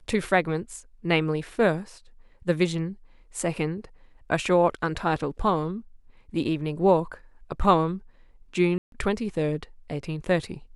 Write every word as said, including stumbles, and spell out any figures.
Two fragments, namely first, The Vision, second, a short untitled poem, The Evening Walk, a poem, June twenty-third, eighteen thirty.